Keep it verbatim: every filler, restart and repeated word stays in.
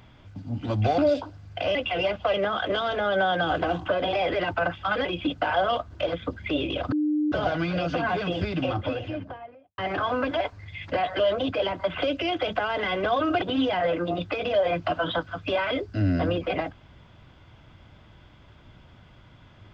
¿Vos? Es que había fue, no, no, no, no, no, la historia de la persona solicitado el subsidio. También no sé quién firma, por ejemplo. A nombre, la, lo emite la T C que estaban a nombre del Ministerio de Desarrollo Social, mm. emite la